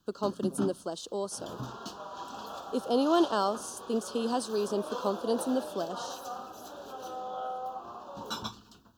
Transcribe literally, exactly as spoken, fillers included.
for confidence in the flesh also. If anyone else thinks he has reason for confidence in the flesh,